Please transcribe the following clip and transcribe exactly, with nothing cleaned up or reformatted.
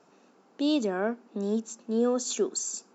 Peter needs new shoes.